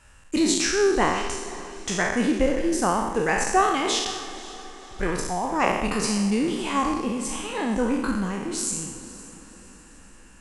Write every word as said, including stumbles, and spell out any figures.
It is true that, directly he bit a piece off, the rest vanished, but it was all right because he knew he had it in his hand, though he could neither see